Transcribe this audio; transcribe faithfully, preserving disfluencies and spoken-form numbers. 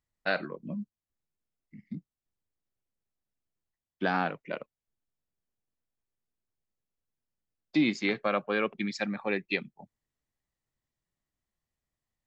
darlo, ¿no? Ujú. Claro, claro. Sí, sí, es para poder optimizar mejor el tiempo.